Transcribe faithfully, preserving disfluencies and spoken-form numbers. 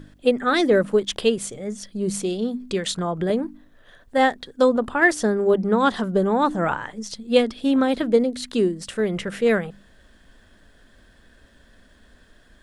In either of which cases, you see, dear Snobling, that though the parson would not have been authorized, yet he might have been excused for interfering.